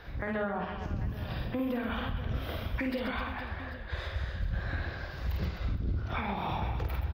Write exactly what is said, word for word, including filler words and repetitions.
And around. And around. And around. Oh.